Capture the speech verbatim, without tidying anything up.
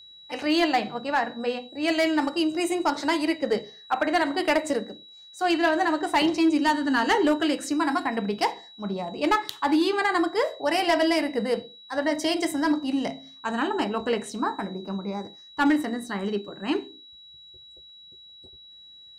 Real line. ஓகேவா, real line நமக்கு increasing ஃபங்க்ஷனா இருக்குது, அப்படிதான் நமக்கு கிடைச்சிருக்கு. ஸோ இதுல வந்து நமக்கு சைன் சேஞ்ச் இல்லாததுனால லோக்கல் எக்ஸ்ட்ரீமா நம்ம கண்டுபிடிக்க முடியாது. ஏன்னா அது ஈவனா நமக்கு ஒரே லெவல்ல இருக்குது, அதோட சேஞ்சஸ் வந்து நமக்கு இல்லை, அதனால நம்ம லோக்கல் எக்ஸ்ட்ரீமா கண்டுபிடிக்க முடியாது. தமிழ் சென்டென்ஸ் நான் எழுதி போடுறேன்.